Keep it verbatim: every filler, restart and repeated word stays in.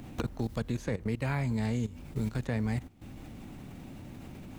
แต่กูปฏิเสธไม่ได้ไงมึงเข้าใจไหม